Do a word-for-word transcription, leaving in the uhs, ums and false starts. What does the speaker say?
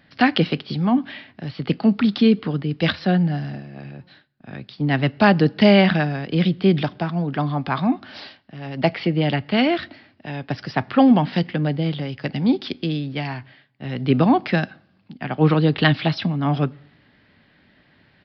Effectivement, euh, c'était compliqué pour des personnes euh, euh, qui n'avaient pas de terre euh, héritée de leurs parents ou de leurs grands-parents euh, d'accéder à la terre euh, parce que ça plombe en fait le modèle économique. Et il y a euh, des banques. Alors aujourd'hui avec l'inflation, on en re